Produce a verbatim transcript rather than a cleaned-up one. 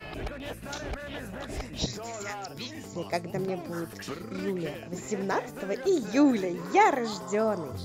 когда мне будет Юля, восемнадцатого июля, я рожденный.